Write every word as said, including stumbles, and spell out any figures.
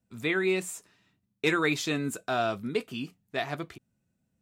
various iterations of Mickey that have appeared.